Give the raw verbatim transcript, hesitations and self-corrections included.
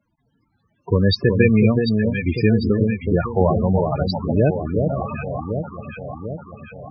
Con este premio, Vicente viajó a Roma para estudiar.